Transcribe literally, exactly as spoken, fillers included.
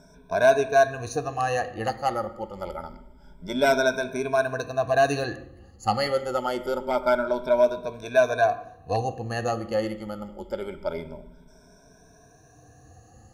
പരാതിക്കാരന് വിശദമായ ഇടക്കാല റിപ്പോർട്ട് നൽകണം. ജില്ലാതലത്തിൽ തീരുമാനമെടുക്കുന്ന പരാതികൾ സമയബന്ധിതമായി തീർപ്പാക്കാനുള്ള ഉത്തരവാദിത്വം ജില്ലാതല വകുപ്പ് മേധാവിക്കായിരിക്കുമെന്നും ഉത്തരവിൽ പറയുന്നു.